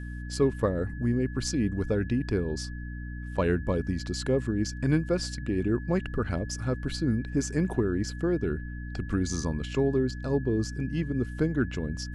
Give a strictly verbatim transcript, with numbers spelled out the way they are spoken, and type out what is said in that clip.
So far, we may proceed with our details. Fired by these discoveries, an investigator might perhaps have pursued his inquiries further, to bruises on the shoulders, elbows, and even the finger joints